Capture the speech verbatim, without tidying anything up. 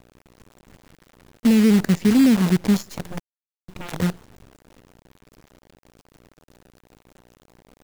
Новинка фильмов две тысячи двадцатого года.